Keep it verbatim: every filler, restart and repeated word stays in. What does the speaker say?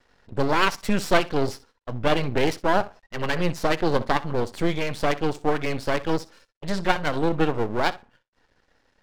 The last two cycles of betting baseball, and when I mean cycles, I'm talking about those three-game cycles, four-game cycles, I just gotten a little bit of a rut.